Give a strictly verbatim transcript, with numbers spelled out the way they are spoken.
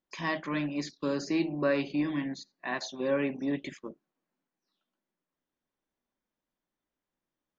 Catering is perceived by humans as very beautiful.